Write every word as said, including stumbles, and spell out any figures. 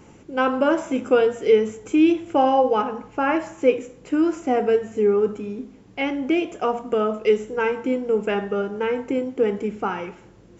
number sequence is T four one five six two seven zero D and date of birth is nineteen November nineteen twenty five